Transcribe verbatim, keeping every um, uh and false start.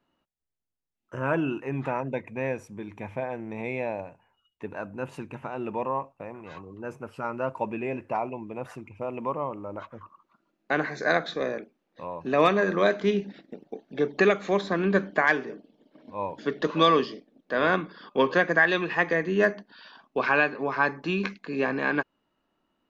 هل انت عندك ناس بالكفاءة ان هي تبقى بنفس الكفاءة اللي بره؟ فاهم يعني الناس نفسها عندها قابلية للتعلم بنفس الكفاءة اللي بره ولا لا؟ انا هسألك سؤال. اه. لو انا دلوقتي جبت لك فرصة ان انت تتعلم اه. في التكنولوجي، اه. تمام، وقلت لك اتعلم الحاجة ديت، وهل- وهديك يعني انا